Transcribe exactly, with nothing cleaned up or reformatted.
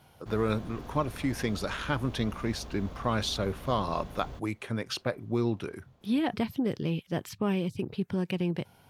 There are quite a few things that haven't increased in price so far that we can expect will do. Yeah, definitely. That's why I think people are getting a bit